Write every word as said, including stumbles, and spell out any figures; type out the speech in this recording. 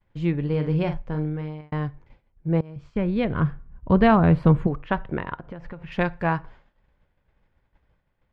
julledigheten med, med tjejerna. Och det har jag ju som fortsatt med. Att jag ska försöka